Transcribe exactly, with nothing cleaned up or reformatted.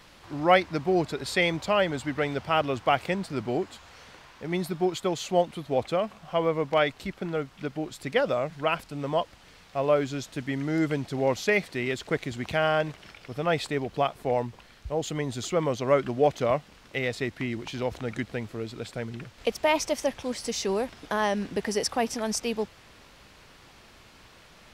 right the boat at the same time as we bring the paddlers back into the boat, it means the boat's still swamped with water. However, by keeping the, the boats together, rafting them up, allows us to be moving towards safety as quick as we can with a nice stable platform. It also means the swimmers are out the water ASAP, which is often a good thing for us at this time of year. It's best if they're close to shore um, because it's quite an unstable